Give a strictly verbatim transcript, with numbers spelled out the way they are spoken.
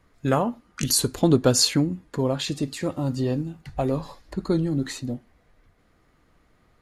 Là, il se prend de passion pour l'architecture indienne, alors peu connue en Occident.